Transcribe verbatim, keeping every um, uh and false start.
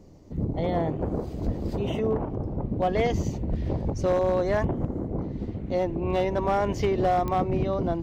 Ayan, tissue, wales. So yan. And ngayon naman sila Mami yun